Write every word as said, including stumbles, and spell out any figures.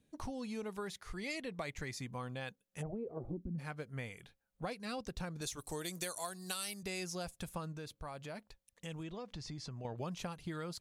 cool universe created by Tracy Barnett, and we are hoping to have it made. Right now, at the time of this recording, there are nine days left to fund this project, and we'd love to see some more one-shot heroes